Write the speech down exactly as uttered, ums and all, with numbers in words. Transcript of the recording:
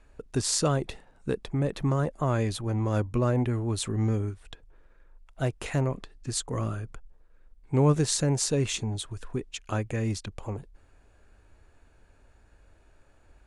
But the sight that met my eyes when my blinder was removed, I cannot describe, nor the sensations with which I gazed upon it.